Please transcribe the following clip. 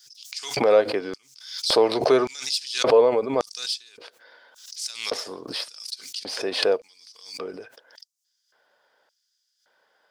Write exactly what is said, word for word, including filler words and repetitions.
Çok merak ediyorum. Sorduklarımdan hiçbir cevap alamadım. Hatta şey yap. Sen nasıl işte atıyorum kimseye şey yapmadın falan böyle.